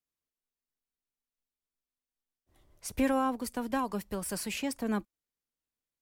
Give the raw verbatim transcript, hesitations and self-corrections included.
С первого августа в Даугавпилсе существенно